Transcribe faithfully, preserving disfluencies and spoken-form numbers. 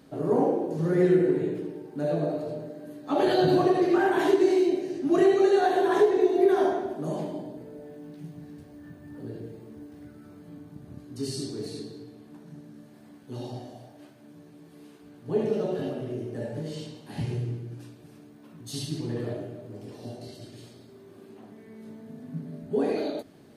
Roh railway nagamatu. Amin ang thodi di mana nahi di muri muri ada nahi di mungkin no. Jesus Christ. Lord, why do the family that this I Jesus boleh kan? Why